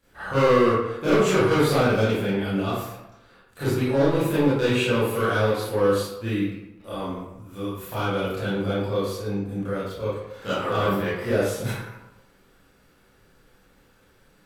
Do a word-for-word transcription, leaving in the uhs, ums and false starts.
her, they don't show her side of anything enough, because the only thing that they show for Alex Forrest, the um, the five out of ten Glenn Close in, in Brad's book. The horrific. Um, yes.